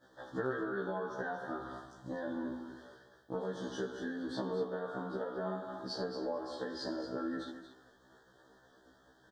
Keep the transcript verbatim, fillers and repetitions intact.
very, very large bathroom. And in relationship to some of the bathrooms that I've done, this has a lot of space in it that are used.